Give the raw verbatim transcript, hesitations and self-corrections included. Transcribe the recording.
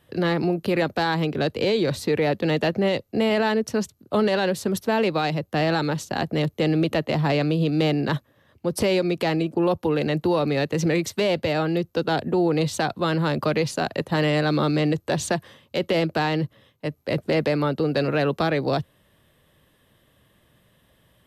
nämä mun kirjan päähenkilöt ei ole syrjäytyneitä. Että ne, ne elää nyt on elänyt sellaista välivaihetta elämässä, että ne ei ole tiennyt mitä tehdä ja mihin mennä. Mutta se ei ole mikään niin kuin lopullinen tuomio. Et esimerkiksi V P on nyt tota duunissa vanhainkodissa, että hänen elämä on mennyt tässä eteenpäin. Että et V P mä oon tuntenut reilu pari vuotta.